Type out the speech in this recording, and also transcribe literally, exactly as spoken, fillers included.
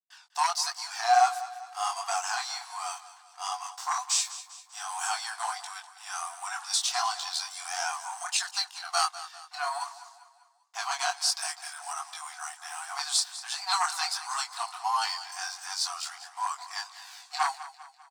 thoughts that you have um, about how you uh, um, approach, you know, how you're going to, you know, whatever this challenge is that you have, or what you're thinking about, you know, have I gotten stagnant in what I'm doing right now? I mean, there's, there's a number of things that really come to mind as, as I was reading your book, and, you know,